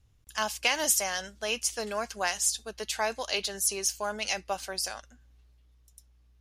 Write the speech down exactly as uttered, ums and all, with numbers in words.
Afghanistan lay to the northwest, with the tribal agencies forming a buffer zone.